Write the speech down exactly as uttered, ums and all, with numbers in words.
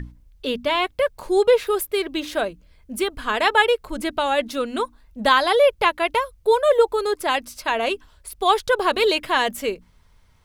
এটা একটা খুবই স্বস্তির বিষয় যে ভাড়া বাড়ি খুঁজে পাওয়ার জন্য দালালির টাকাটা কোনও লুকোনো চার্জ ছাড়াই স্পষ্টভাবে লেখা আছে।